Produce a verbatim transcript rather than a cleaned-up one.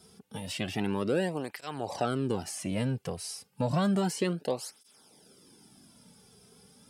השיר שאני מאוד אוהב, הוא נקרא מוחנדו אסיינטוס. מוחנדו אסיינטוס.